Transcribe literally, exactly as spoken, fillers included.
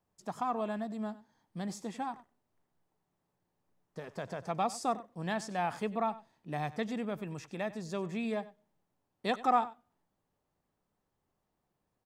استخار ولا ندم من استشار. تبصر أناس لها خبرة، لها تجربة في المشكلات الزوجية، اقرأ